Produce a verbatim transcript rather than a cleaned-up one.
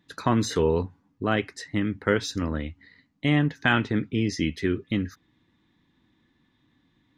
consul liked him personally and found him easy to influence.